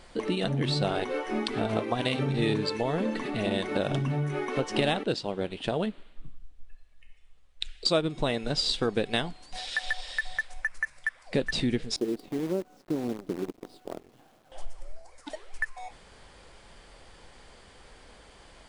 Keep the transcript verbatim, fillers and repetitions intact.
the underside. Uh, my name is Morik, and uh, let's get at this already, shall we? So I've been playing this for a bit now. Got two different cities here. Let's go into this one.